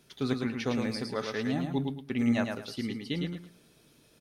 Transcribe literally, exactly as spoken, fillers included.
что заключенные соглашения будут применяться всеми теми,